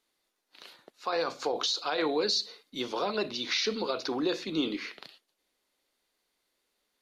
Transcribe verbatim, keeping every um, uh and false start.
Firefox iOS yebɣa ad yekcem ɣer tewlafin-inek.